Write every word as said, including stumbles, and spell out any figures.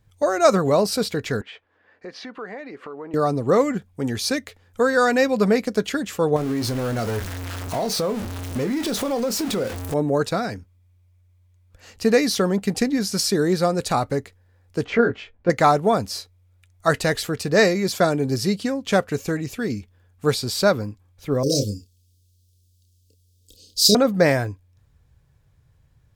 or another WELS sister church. It's super handy for when you're on the road, when you're sick, or you're unable to make it to church for one reason or another. Also, maybe you just want to listen to it one more time. Today's sermon continues the series on the topic, The Church That God Wants. Our text for today is found in Ezekiel chapter thirty-three, verses seven through eleven. Son of man,